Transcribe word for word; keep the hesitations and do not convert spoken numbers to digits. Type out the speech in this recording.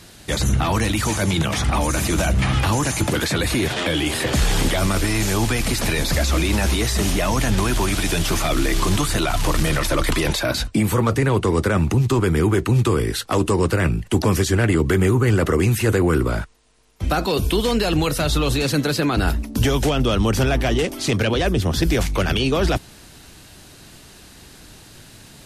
Ahora elijo caminos, ahora ciudad. Ahora que puedes elegir, elige. Gama B M W equis tres, gasolina, diésel y ahora nuevo híbrido enchufable. Condúcela por menos de lo que piensas. Infórmate en autogotran punto b m w punto es. Autogotran, tu concesionario B M W en la provincia de Huelva. Paco, ¿tú dónde almuerzas los días entre semana? Yo cuando almuerzo en la calle siempre voy al mismo sitio, con amigos, la...